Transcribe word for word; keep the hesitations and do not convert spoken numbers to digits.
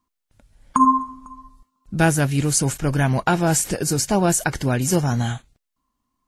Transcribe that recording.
Baza wirusów programu Avast została zaktualizowana.